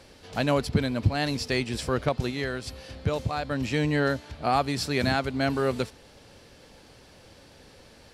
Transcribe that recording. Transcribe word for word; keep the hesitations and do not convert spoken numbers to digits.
I know it's been in the planning stages for a couple of years. Bill Pyburn Junior, obviously an avid member of the